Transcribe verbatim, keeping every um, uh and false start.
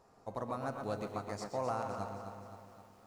Koper banget buat dipakai sekolah atau